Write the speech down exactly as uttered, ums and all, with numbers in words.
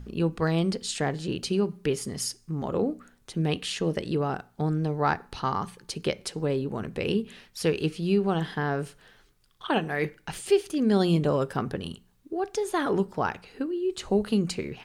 your brand strategy to your business model to make sure that you are on the right path to get to where you want to be. So if you want to have, I don't know, a fifty million dollars company, what does that look like? Who are you talking to?